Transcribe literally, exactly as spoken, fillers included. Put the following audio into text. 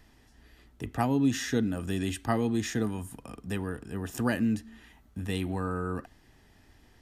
They probably shouldn't have. They they probably should have. They were they were threatened. They were